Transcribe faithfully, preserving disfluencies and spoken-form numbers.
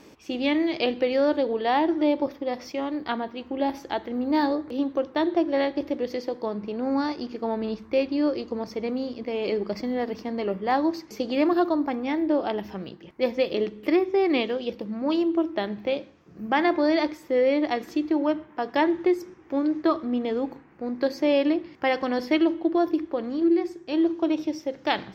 Si bien el periodo regular de postulación a matrículas ha terminado, es importante aclarar que este proceso continúa y que como Ministerio y como Seremi de Educación en la región de Los Lagos seguiremos acompañando a las familias. Desde el tres de enero, y esto es muy importante, van a poder acceder al sitio web vacantes punto mineduc punto c l para conocer los cupos disponibles en los colegios cercanos.